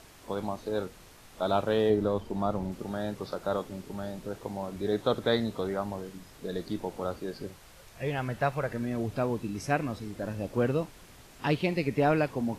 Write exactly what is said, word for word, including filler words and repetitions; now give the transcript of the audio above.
podemos hacer tal arreglo, sumar un instrumento, sacar otro instrumento. Es como el director técnico, digamos, del, del equipo, por así decirlo. Hay una metáfora que a mí me gustaba utilizar, no sé si estarás de acuerdo. Hay gente que te habla como